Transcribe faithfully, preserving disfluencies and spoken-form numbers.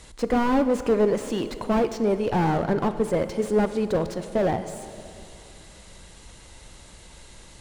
Guy was given a seat quite near the Earl and opposite his lovely daughter Phyllis.